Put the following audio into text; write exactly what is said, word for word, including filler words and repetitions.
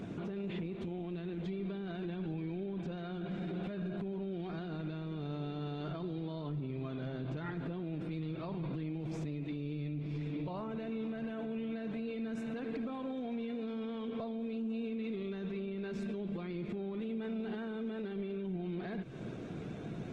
تنحتون الجبال بيوتا فاذكروا آلاء الله ولا تعثوا في الأرض مفسدين. قال الملأ الذين استكبروا من قومه للذين استضعفوا لمن آمن منهم